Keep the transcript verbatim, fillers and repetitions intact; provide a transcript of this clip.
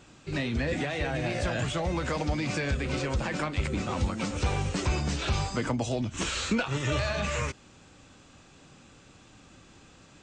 Nemen, hè? Ja, ja, ja, ja. Niet zo persoonlijk allemaal niet, uh, dat je zegt, want hij kan echt niet namelijk. Ben ik aan begonnen. Nou, uh,